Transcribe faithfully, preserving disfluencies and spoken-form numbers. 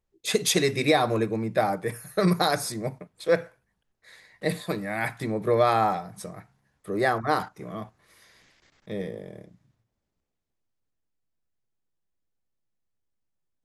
ce, ce le tiriamo le gomitate al massimo, cioè, e ogni attimo prova, insomma, proviamo un attimo, no? Eh,